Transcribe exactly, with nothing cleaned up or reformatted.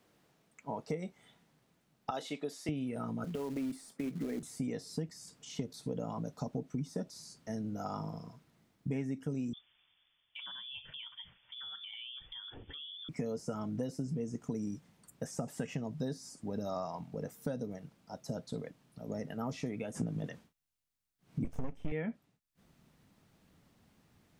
Okay, as you can see, um, Adobe SpeedGrade C S six ships with um, a couple presets, and uh, basically because um, this is basically a subsection of this with um with a feathering attached to it. All right, and I'll show you guys in a minute. You click here,